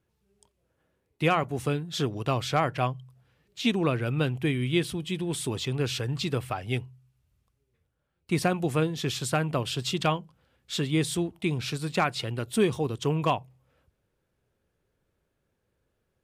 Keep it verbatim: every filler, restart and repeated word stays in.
第二部分是五到十二章，记录了人们对于耶稣基督所行的神迹的反应。第三部分是十三到十七章，是耶稣钉十字架前的最后的忠告。